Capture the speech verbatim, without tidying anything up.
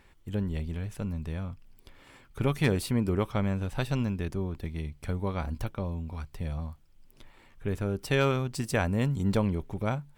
이런 이야기를 했었는데요. 그렇게 열심히 노력하면서 사셨는데도 되게 결과가 안타까운 것 같아요. 그래서 채워지지 않은 인정 욕구가